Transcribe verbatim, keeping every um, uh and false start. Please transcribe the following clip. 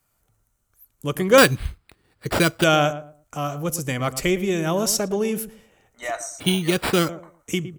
looking good. Except, uh, uh, what's his name? Octavian Ellis, I believe. Yes. He gets the he